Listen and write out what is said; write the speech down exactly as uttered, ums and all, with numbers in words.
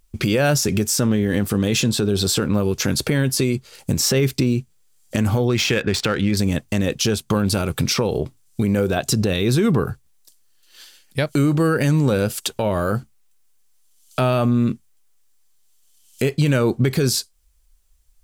P S, it gets some of your information. So there's a certain level of transparency and safety, and holy shit, they start using it and it just burns out of control. We know that today is Uber. Yep. Uber and Lyft are, um, it, you know, because